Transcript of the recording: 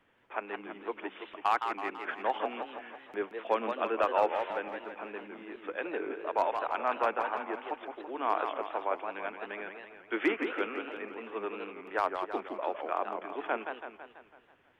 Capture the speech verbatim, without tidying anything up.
Pandemie wirklich arg in den Knochen. Wir freuen uns alle darauf, wenn diese Pandemie zu Ende ist. Aber auf der anderen Seite haben wir trotz Corona als Stadtverwaltung eine ganze Menge bewegen können in unseren ja, Zukunftsaufgaben. Und insofern